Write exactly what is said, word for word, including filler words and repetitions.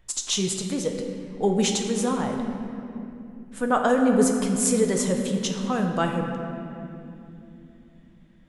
choose to visit or wish to reside. For not only was it considered as her future home by her